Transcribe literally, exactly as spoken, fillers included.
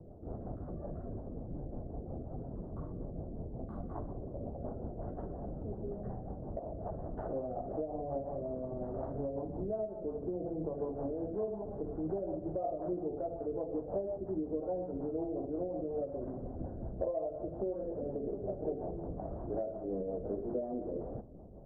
Questione punto all'ordine del giorno e sul genere di base amico carte le copie prestiti di corrente zero uno zero uno duemiladodici. Allora l'assessore Grazie Presidente.